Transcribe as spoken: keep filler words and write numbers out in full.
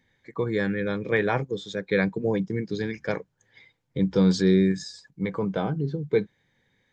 que cogían eran re largos, o sea, que eran como veinte minutos en el carro. Entonces, me contaban eso, pues